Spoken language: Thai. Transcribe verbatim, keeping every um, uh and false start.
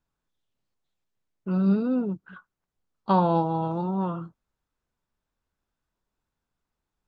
อืมอ๋อ